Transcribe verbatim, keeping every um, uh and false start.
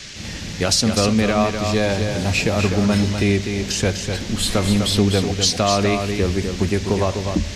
Já jsem velmi rád, že naše argumenty před ústavním soudem obstály. Chtěl bych poděkovat